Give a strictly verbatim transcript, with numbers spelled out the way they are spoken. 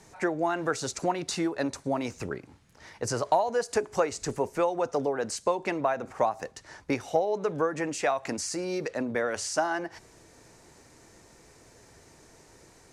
Chapter one, verses twenty-two and twenty-three. It says, all this took place to fulfill what the Lord had spoken by the prophet. Behold, the virgin shall conceive and bear a son,